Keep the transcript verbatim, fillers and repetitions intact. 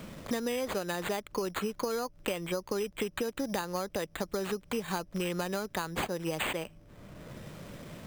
নামেৰে জনাজাত কোঝিকোড়ক কেন্দ্ৰ কৰি তৃতীয়টো ডাঙৰ তথ্য প্ৰযুক্তি হাব নিৰ্মাণৰ কাম চলি আছে